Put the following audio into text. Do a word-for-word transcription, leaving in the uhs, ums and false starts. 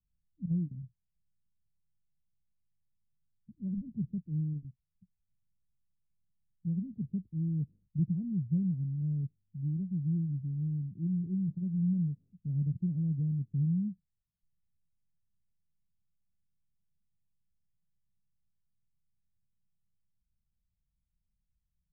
أيوه. واخدين كورسات إيه؟ واخدين كورسات إيه؟ بيتعاملوا إزاي مع الناس؟ بيروحوا بييجوا فين؟ إيه ال إيه الحاجات اللي هم يعني ضاغطين عليها جامد، فاهمني؟